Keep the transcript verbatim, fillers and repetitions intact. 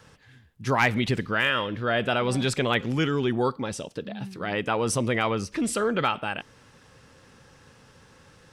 drive me to the ground, right? That I wasn't just going to like literally work myself to death, right? That was something I was concerned about that.